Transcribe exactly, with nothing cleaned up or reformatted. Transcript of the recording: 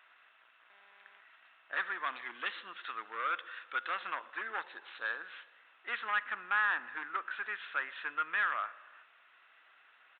Everyone who listens to the word but does not do what it says is like a man who looks at his face in the mirror.